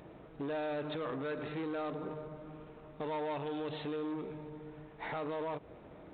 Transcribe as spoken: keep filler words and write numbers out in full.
لا تعبد في الأرض. رواه مسلم. حضره